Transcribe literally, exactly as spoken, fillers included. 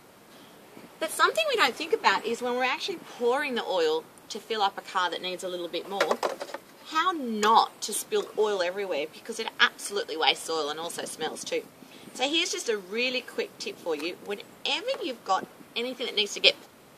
But something we don't think about is when we're actually pouring the oil to fill up a car that needs a little bit more, how not to spill oil everywhere, because it absolutely wastes oil and also smells too. So here's just a really quick tip for you. Whenever you've got anything that needs to get